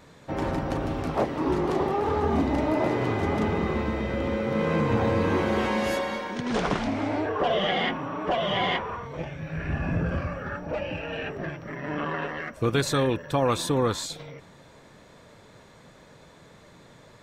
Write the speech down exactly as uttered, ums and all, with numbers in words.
For this old Torosaurus,